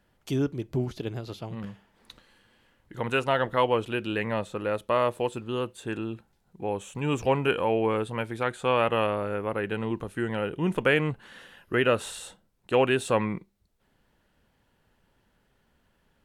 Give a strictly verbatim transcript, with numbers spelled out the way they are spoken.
givet dem et boost i den her sæson. Mm. Vi kommer til at snakke om Cowboys lidt længere, så lad os bare fortsætte videre til vores nyhedsrunde, og øh, som jeg fik sagt, så er der, øh, var der i denne uge et par fyringer uden for banen. Raiders gjorde det, som